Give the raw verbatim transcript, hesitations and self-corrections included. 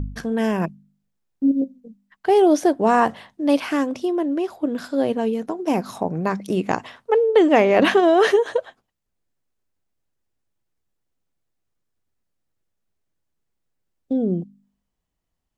ข้างหน้าอืมก็เลยรู้สึกว่าในทางที่มันไม่คุ้นเคยเรายังต้องแบกของหนักอีกอ่ะมันเหนื่อยอ่ะเธออืม